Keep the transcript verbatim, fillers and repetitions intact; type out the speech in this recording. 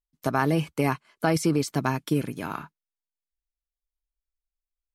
viihdyttävää lehteä tai sivistävää kirjaa.